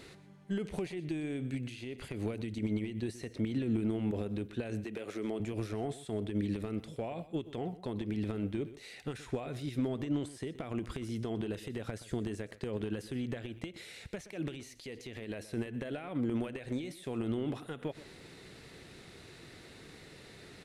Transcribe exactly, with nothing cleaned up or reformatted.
Le projet de budget prévoit de diminuer de sept mille le nombre de places d'hébergement d'urgence en deux mille vingt-trois, autant qu'en deux mille vingt-deux. Un choix vivement dénoncé par le président de la Fédération des acteurs de la solidarité, Pascal Brice, qui a tiré la sonnette d'alarme le mois dernier sur le nombre important.